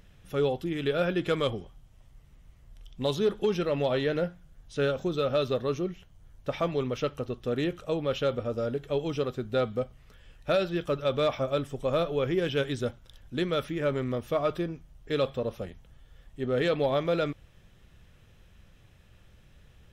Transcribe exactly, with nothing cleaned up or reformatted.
فيعطيه لأهله كما هو، نظير أجرة معينة سيأخذها هذا الرجل، تحمل مشقة الطريق أو ما شابه ذلك، أو أجرة الدابة. هذه قد أباحها الفقهاء وهي جائزة لما فيها من منفعة إلى الطرفين. يبقى هي معاملة